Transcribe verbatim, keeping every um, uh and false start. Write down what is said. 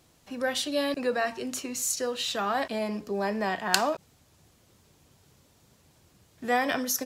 Brush again, go back into still shot and blend that out. Then I'm just going